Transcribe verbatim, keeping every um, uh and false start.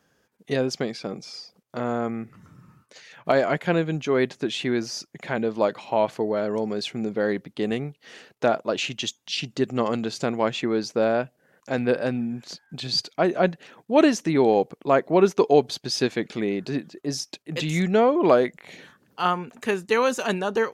Yeah, this makes sense. Um, I I kind of enjoyed that she was kind of like half aware almost from the very beginning, that like she just she did not understand why she was there, and the and just I I what is the orb like? What is the orb specifically? Do, is do It's you know like? um because there was another